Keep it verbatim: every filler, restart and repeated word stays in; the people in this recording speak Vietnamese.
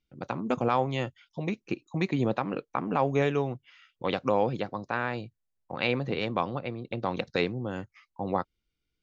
mà tắm rất là lâu nha, không biết không biết cái gì mà tắm tắm lâu ghê luôn. Còn giặt đồ thì giặt bằng tay, còn em thì em bận quá, em em toàn giặt tiệm mà. Còn quạt